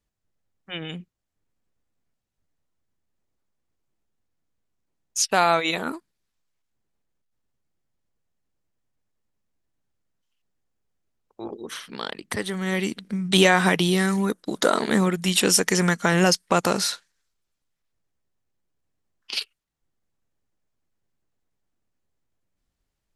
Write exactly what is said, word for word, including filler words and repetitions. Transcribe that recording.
Mm, sabia. Uf, marica, yo me harí- viajaría, puta, mejor dicho, hasta que se me acaben las patas.